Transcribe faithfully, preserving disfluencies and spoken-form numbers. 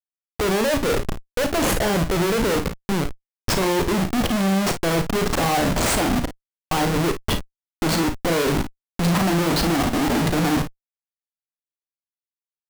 delivered. What does uh, delivered mean? So it means the goods are sent by the rich. 就是对，就是他们没有收到等等，所以他们